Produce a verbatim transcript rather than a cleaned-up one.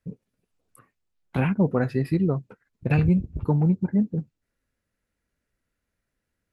raro, por así decirlo. Era alguien común y corriente.